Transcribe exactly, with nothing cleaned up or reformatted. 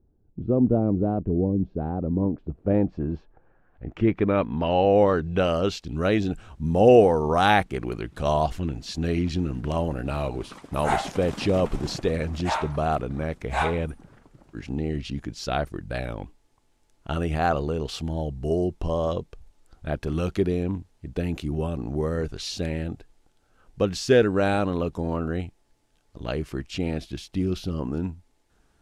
sometimes out to one side amongst the fences and kicking up more dust and raising more racket with her coughing and sneezing and blowing her nose. And always fetch up with a stand just about a neck ahead, or as near as you could cipher down. And he had a little small bull pup that to look at him, you'd think he wasn't worth a cent. But to sit around and look ornery, and lay for a chance to steal something,